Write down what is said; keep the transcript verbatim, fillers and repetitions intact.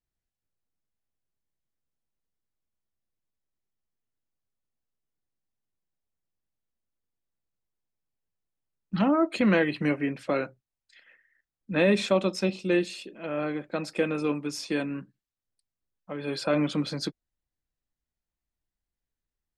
Ah, okay, merke ich mir auf jeden Fall. Nee, ich schaue tatsächlich äh, ganz gerne so ein bisschen, ah, wie soll ich sagen, so ein bisschen zu